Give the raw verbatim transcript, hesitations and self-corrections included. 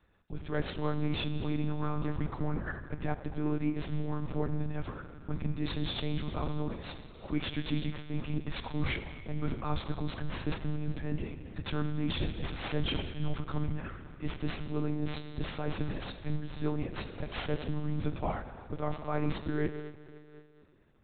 With transformation waiting around every corner, adaptability is more important than ever. When conditions change without notice, quick strategic thinking is crucial, and with obstacles consistently impending, determination is essential in overcoming them. It's this willingness, decisiveness, and resilience that sets Marines apart. With our fighting spirit,